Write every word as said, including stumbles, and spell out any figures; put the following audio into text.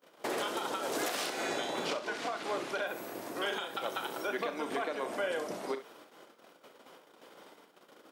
What the fuck was that? Really? That you can move, you can move. Fail.